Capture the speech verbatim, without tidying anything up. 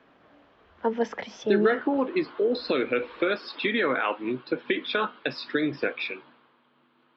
The record is also her first studio album to feature a string section.